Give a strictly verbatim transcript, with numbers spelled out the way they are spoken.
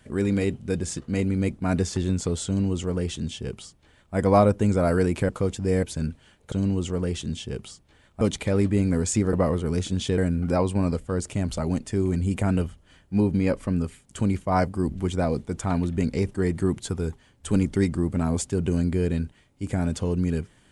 really made the deci- made me make my decision so soon was relationships. Like a lot of things that I really care, Coach there, and soon was relationships. Coach Kelly being the receiver about was relationship, and that was one of the first camps I went to, and he kind of moved me up from the twenty-five group, which that at the time was being eighth grade group, to the twenty-three group, and I was still doing good, and he kind of told me to